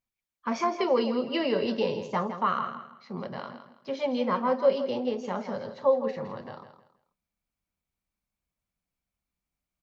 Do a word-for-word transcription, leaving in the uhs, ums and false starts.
好像对我有又有一点想法什么的，就是你哪怕做一点点小小的错误什么的，